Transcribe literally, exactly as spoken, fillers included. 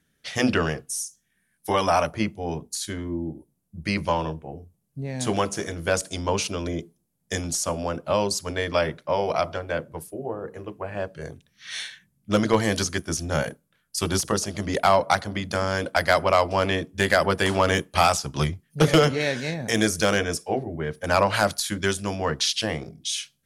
hindrance for a lot of people to be vulnerable, yeah. to want to invest emotionally in someone else when they like, oh, I've done that before and look what happened. Let me go ahead and just get this nut. So this person can be out, I can be done, I got what I wanted, they got what they wanted, possibly. Yeah, yeah, yeah. And it's done and it's over with. And I don't have to, there's no more exchange.